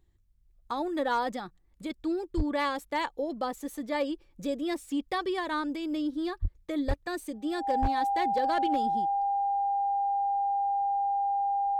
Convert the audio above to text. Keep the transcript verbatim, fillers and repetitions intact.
अ'ऊं नराज आं जे तूं टूरै आस्तै ओह् बस्स सुझाई जेह्दियां सीटां बी आरामदेह् नेईं हियां ते लत्तां सिद्धियां करने आस्तै जगह बी नेईं ही।